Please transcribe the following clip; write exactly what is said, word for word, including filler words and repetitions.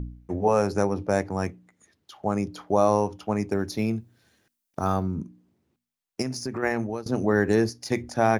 it was. That was back in like twenty twelve, twenty thirteen. Um, Instagram wasn't where it is. TikTok